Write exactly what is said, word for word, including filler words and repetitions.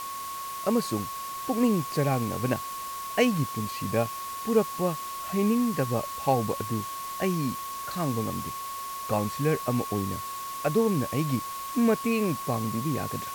ꯑꯃꯁꯨꯡ ꯄꯨꯛꯅꯤꯡ ꯆꯔꯥꯡꯅꯕꯅ ꯑꯩꯒꯤ ꯄꯨꯟꯁꯤꯗ ꯄꯨꯔꯛꯄ ꯍꯩꯅꯤꯡꯗꯕ ꯐꯥꯎꯕ ꯑꯗꯨ ꯑꯩ ꯈꯥꯡꯕ ꯉꯝꯗꯦ꯫ ꯀꯥꯎꯟꯁꯦꯂꯔ ꯑꯃ ꯑꯣꯏꯅ ꯑꯗꯣꯝꯅ ꯑꯩꯒꯤ ꯃꯇꯦꯡ ꯄꯥꯡꯕꯤꯕ ꯌꯥꯒꯗ꯭ꯔꯥ?